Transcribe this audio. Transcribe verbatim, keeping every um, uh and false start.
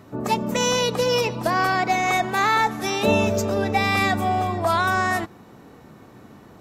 Take me deeper than my feet would ever want.